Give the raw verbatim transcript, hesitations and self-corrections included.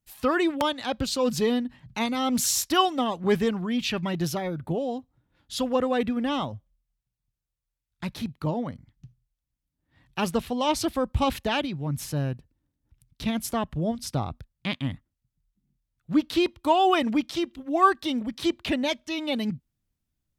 thirty-one episodes in, and I'm still not within reach of my desired goal. So what do I do now? I keep going. As the philosopher Puff Daddy once said, can't stop, won't stop. Uh-uh. We keep going. We keep working. We keep connecting and engaging.